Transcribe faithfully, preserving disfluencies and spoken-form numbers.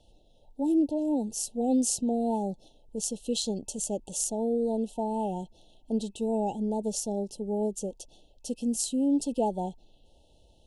One glance, one smile, was sufficient to set the soul on fire, and to draw another soul towards it, to consume together,